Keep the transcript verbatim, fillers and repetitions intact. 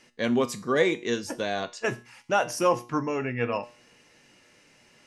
And what's great is that not self-promoting at all.